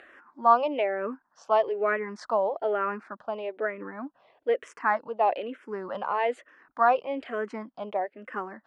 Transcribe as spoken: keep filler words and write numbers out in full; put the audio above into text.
Long and narrow, slightly wider in skull, allowing for plenty of brain room, lips tight without any flew, and eyes bright and intelligent and dark in color.